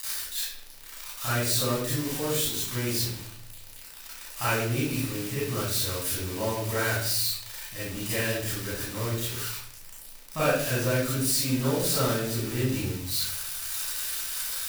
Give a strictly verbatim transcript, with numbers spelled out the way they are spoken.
I saw two horses grazing. I immediately hid myself in the long grass and began to reconnoiter. But as I could see no signs of Indians,